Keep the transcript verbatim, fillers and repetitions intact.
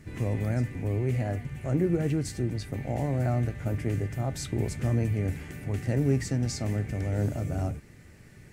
program where we have undergraduate students from all around the country, the top schools, coming here for ten weeks in the summer to learn about